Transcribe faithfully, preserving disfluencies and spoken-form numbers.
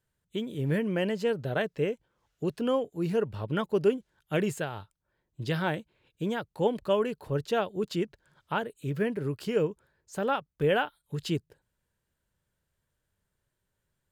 ᱤᱧ event manager ᱫᱟᱨᱟᱭᱛᱮ ᱩᱛᱱᱟᱹᱣ ᱩᱭᱦᱟᱹᱨ ᱵᱷᱟᱵᱱᱟ ᱠᱚᱫᱚᱧ ᱟᱹᱲᱤᱥᱟᱜᱼᱟ ᱡᱟᱦᱟᱸᱭ ᱤᱧᱟᱹᱜ ᱠᱚᱢ ᱠᱟᱹᱣᱰᱤ ᱠᱷᱚᱨᱪᱟ ᱩᱪᱤᱛ ᱟᱨ ᱤᱵᱷᱮᱱᱴ ᱨᱩᱠᱷᱤᱭᱟᱹᱣ ᱥᱟᱞᱟᱜ ᱯᱮᱲᱟᱜ ᱩᱪᱤᱛ ᱾